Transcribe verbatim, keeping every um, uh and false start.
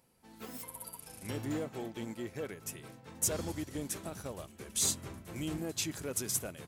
Media Holding-i Hereti წარმოგვიდგენთ ახალ ამბებს. ნინა ჩიხრაძესთან